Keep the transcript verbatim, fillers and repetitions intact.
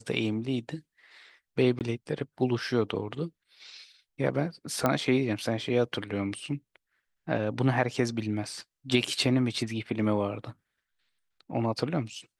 da eğimliydi. Beyblade'ler hep buluşuyordu orada. Ya ben sana şey diyeceğim. Sen şeyi hatırlıyor musun? Ee, bunu herkes bilmez. Jackie Chan'ın bir çizgi filmi vardı. Onu hatırlıyor musun?